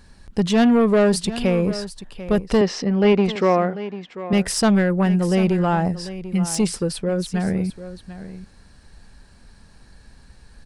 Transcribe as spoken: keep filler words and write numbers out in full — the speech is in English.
The general rose decays, but this in lady's drawer makes summer when the lady lies in ceaseless rosemary.